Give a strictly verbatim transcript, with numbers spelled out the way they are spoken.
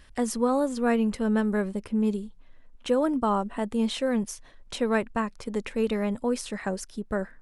As well as writing to a member of the committee, Joe and Bob had the assurance to write back to the trader and oyster housekeeper.